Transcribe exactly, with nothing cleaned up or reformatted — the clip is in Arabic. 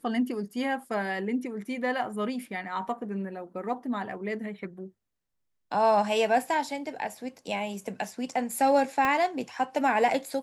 اللي انتي قلتيها، فاللي انتي قلتيه ده لا ظريف يعني، اعتقد ان لو جربت مع الاولاد هيحبوه. اه، هي بس عشان تبقى سويت، يعني تبقى سويت اند ساور فعلا، بيتحط معلقة